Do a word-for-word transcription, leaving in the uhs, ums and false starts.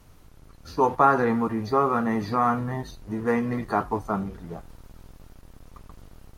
Suo padre morì giovane e Johannes divenne il capofamiglia.